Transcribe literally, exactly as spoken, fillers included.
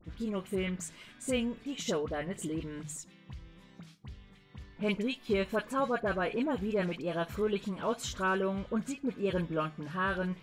Kinofilms Sing, die Show deines Lebens. Hendrikje verzaubert dabei immer wieder mit ihrer fröhlichen Ausstrahlung und sieht mit ihren blonden Haaren